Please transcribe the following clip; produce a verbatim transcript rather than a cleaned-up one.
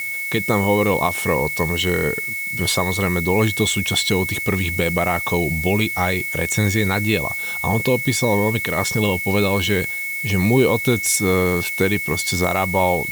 Keď tam hovoril Afro o tom, že samozrejme dôležitou súčasťou tých prvých B-barákov boli aj recenzie na diela. A on to opísal veľmi krásne, lebo povedal, že, že môj otec vtedy proste zarábal